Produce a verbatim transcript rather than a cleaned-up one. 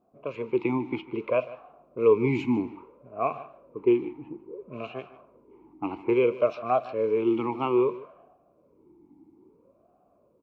Siempre tengo que explicar lo mismo, ¿no? Porque, no sé, al hacer el personaje del drogado,